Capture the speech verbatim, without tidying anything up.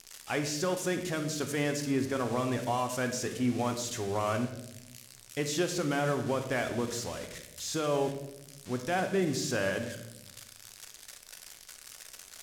I still think Kevin Stefanski is going to run the offense that he wants to run. It's just a matter of what that looks like. So, with that being said,